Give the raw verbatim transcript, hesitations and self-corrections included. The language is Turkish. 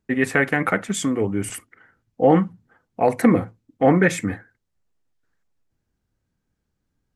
Geçerken kaç yaşında oluyorsun? on altı mı? on beş mi?